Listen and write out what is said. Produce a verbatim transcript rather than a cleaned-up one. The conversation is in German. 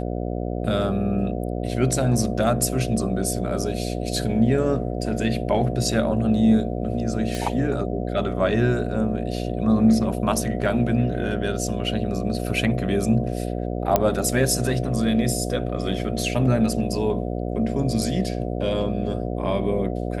Ähm, ich würde sagen, so dazwischen so ein bisschen. Also ich, ich trainiere tatsächlich Bauch bisher auch noch nie, noch nie so viel. Also gerade weil ähm, ich immer so ein bisschen auf Masse gegangen bin, äh, wäre das dann wahrscheinlich immer so ein bisschen verschenkt gewesen. Aber das wäre jetzt tatsächlich dann so der nächste Step. Also ich würde schon sagen, dass man so Konturen so sieht. Ähm, aber